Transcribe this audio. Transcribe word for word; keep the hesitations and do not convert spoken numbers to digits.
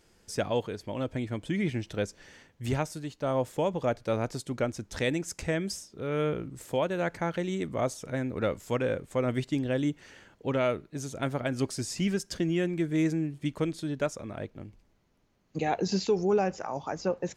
ist ja auch erstmal unabhängig vom psychischen Stress. Wie hast du dich darauf vorbereitet? Also hattest du ganze Trainingscamps äh, vor der Dakar-Rallye? War es ein, oder vor der vor einer wichtigen Rallye? Oder ist es einfach ein sukzessives Trainieren gewesen? Wie konntest du dir das aneignen? Ja, es ist sowohl als auch. Also es